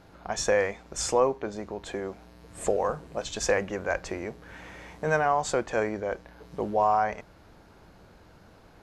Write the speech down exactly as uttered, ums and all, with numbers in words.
I say the slope is equal to four. Let's just say I give that to you. And then I also tell you that the y